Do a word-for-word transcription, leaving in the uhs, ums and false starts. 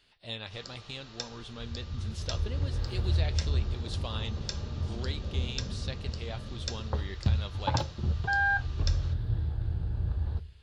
and I had my hand warmers and my mittens and stuff, and it was it was actually it was fine. Great game. Second half was one where you're kind of like